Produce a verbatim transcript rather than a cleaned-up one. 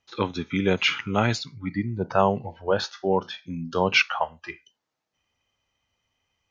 Most of the village lies within the Town of Westford in Dodge County.